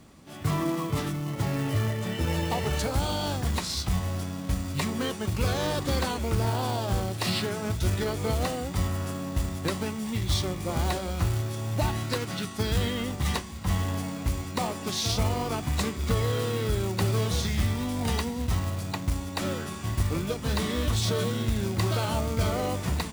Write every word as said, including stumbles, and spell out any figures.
All the times you made me glad that I'm alive, sharing together, helping me survive. What did you think about the sun up today with us you? Let me hear you say, without love